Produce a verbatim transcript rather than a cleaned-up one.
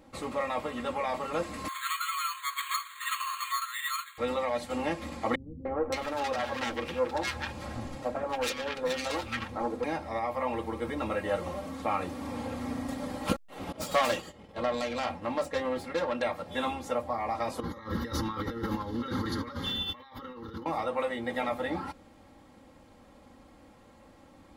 சூப்பரான ஆஃபர். இதை போல ஆஃபர்களை ரெகுலராக வாட்ச் பண்ணுங்க. அப்படி தினத்தினம் ஒரு ஆஃபர் நம்ம கொடுத்துட்டு இருக்கோம். கட்டாயமாக உங்களுக்கு தேவைகள் இருந்தாலும் நமக்கு அது ஆஃபராக உங்களுக்கு கொடுக்குறதுக்கு நம்ம ரெடியாக இருக்கும். சாலை சாலை எல்லாம் இல்லைங்களா? நம்ம ஸ்கை மொபைல்ஸுடைய ஒன் டே ஆஃபர் தினமும் சிறப்பாக அழகாக சூப்பராக வித்தியாசமாக விதவிதமாக உங்களுக்கு பிடிச்ச போல பல ஆஃபர்கள் கொடுத்துருக்கோம். அதை போலவே இன்னைக்கான ஆஃபரையும்